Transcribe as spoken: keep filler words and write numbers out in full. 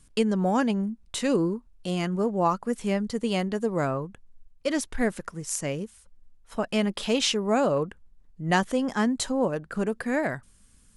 In the morning, too, Anne will walk with him to the end of the road. It is perfectly safe, for in Acacia Road nothing untoward could occur.